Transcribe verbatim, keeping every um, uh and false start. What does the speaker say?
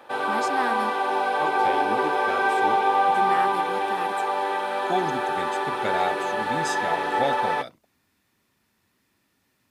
Mais nada. Ok, muito obrigado, senhor. De nada e boa tarde. Com os documentos preparados, o inicial volta ao banco.